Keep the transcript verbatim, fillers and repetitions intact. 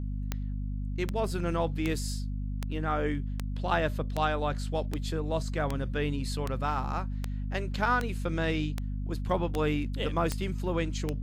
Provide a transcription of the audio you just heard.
it wasn't an obvious, you know, player for player like swap, which Losco and Abini sort of are. And Carney, for me, was probably yeah. the most influential